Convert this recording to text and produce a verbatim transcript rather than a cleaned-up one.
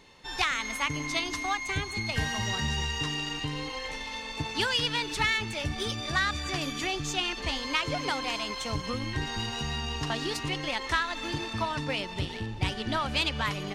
Diamonds I can change four times a day if I want to. You even trying to eat lobster and drink champagne. Now you know that ain't your brew. Cause you strictly a collard green cornbread baby. Now you know if anybody knows.